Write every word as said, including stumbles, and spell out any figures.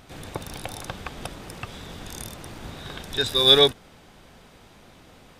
Just a little